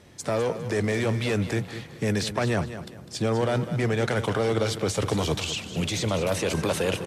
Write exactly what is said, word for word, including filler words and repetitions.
Estado de Medio Ambiente en España. Señor Morán, bienvenido a Caracol Radio, gracias por estar con nosotros. Muchísimas gracias, un placer.